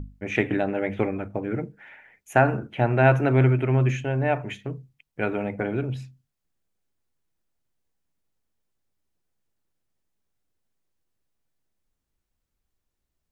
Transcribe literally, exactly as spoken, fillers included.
şekillendirmek zorunda kalıyorum. Sen kendi hayatında böyle bir duruma düşünerek ne yapmıştın? Biraz örnek verebilir misin?